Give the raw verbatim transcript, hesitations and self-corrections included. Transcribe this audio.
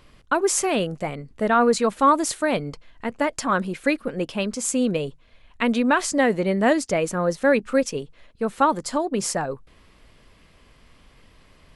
I was saying then that I was your father's friend. At that time he frequently came to see me, and you must know that in those days I was very pretty. Your father told me so.